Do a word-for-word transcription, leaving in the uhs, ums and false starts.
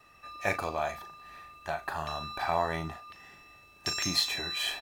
ecolife dot com, powering the Peace Church.